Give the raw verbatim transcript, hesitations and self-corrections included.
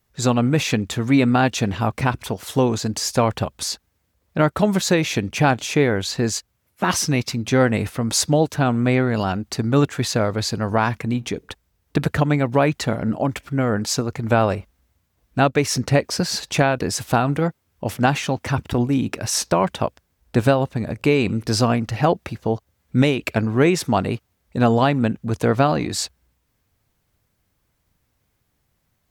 who's on a mission to reimagine how capital flows into startups. In our conversation, Chad shares his fascinating journey from small-town Maryland to military service in Iraq and Egypt to becoming a writer and entrepreneur in Silicon Valley. Now based in Texas, Chad is the founder of National Capital League, a startup developing a game designed to help people make and raise money in alignment with their values.